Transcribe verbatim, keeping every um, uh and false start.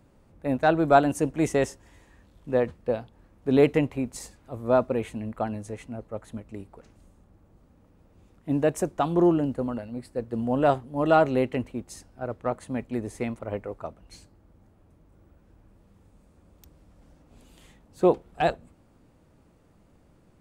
The enthalpy balance simply says that uh, the latent heats of evaporation and condensation are approximately equal, and that is a thumb rule in thermodynamics, that the molar, molar latent heats are approximately the same for hydrocarbons. So, uh,